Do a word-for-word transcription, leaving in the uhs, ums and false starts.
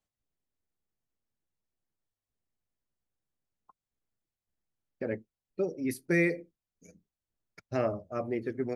Correct. तो इस पे, हाँ, आप नेचर के